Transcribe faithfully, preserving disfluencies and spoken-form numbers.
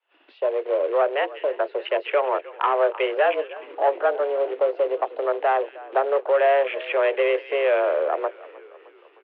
Si avec l'O M S, l'association Arbres et Paysages, on plante au niveau du conseil départemental, dans nos collèges, sur les D V C, euh,